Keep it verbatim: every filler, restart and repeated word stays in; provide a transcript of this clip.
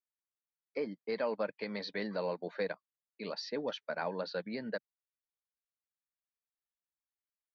Ell era el barquer més vell de l'Albufera, i les seues paraules havien de